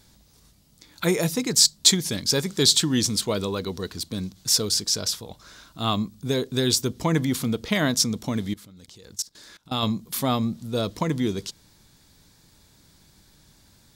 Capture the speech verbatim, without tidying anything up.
I, I think it's two things. I think there's two reasons why the Lego brick has been so successful. Um, there, there's the point of view from the parents and the point of view from the kids. Um, from the point of view of the